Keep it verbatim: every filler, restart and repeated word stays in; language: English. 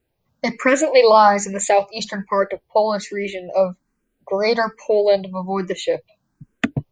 It presently lies in the southeastern part of Polish region of Greater Poland Voivodeship.